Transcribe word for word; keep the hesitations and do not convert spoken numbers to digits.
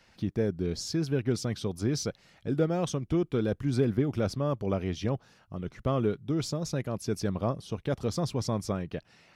qui était de six virgule cinq sur dix. Elle demeure somme toute la plus élevée au classement pour la région, en occupant le deux cent cinquante-septième rang sur quatre cent soixante-cinq.